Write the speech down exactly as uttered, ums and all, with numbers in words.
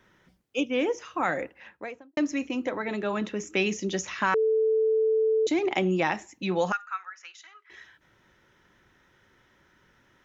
It is hard, right? Sometimes we think that we're going to go into a space and just have, and yes, you will have conversation,